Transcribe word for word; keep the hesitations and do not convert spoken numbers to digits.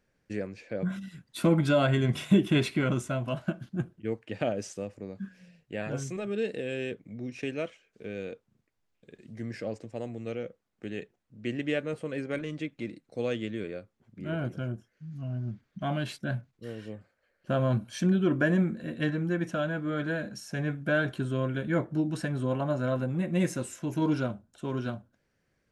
Yanlış şey yaptım. Çok cahilim ke- keşke ölsem falan. Yok ya, estağfurullah. Ya Evet. aslında böyle e, bu şeyler e, gümüş, altın falan, bunları böyle belli bir yerden sonra ezberleyince geri- kolay geliyor ya bir yere Evet kadar. evet. Aynen. Ama işte O zaman. tamam. Şimdi dur benim e- elimde bir tane böyle seni belki zorla yok bu bu seni zorlamaz herhalde. Ne, neyse so- soracağım. Soracağım.